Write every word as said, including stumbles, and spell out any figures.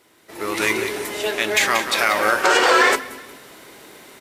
Building and Trump Tower.